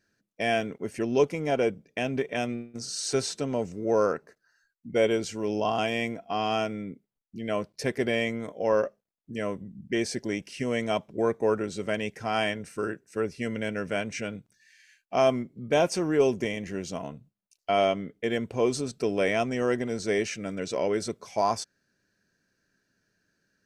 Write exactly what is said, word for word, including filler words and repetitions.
And if you're looking at an end-to-end system of work that is relying on, you know, ticketing or, you know, basically queuing up work orders of any kind for, for human intervention, um, that's a real danger zone. Um, it imposes delay on the organization, and there's always a cost